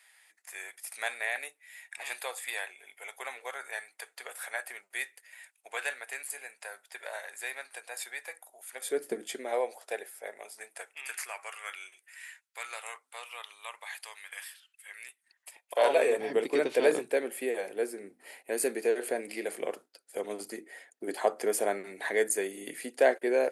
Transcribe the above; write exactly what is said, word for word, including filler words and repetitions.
بتتمنى يعني عشان تقعد فيها. البلكونه مجرد يعني انت بتبقى اتخنقت من البيت، وبدل ما تنزل انت بتبقى زي ما انت انت قاعد في بيتك، وفي نفس الوقت انت بتشم هوا مختلف. فاهم قصدي؟ انت بتطلع بره ال... بره بره الاربع حيطان من الاخر. فاهمني؟ اه فلا يعني يعني بحب البلكونه كده انت لازم فعلا. تعمل فيها، لازم يعني مثلا بيتعمل فيها نجيله في الارض. فاهم قصدي؟ وبيتحط مثلا حاجات زي في بتاع كده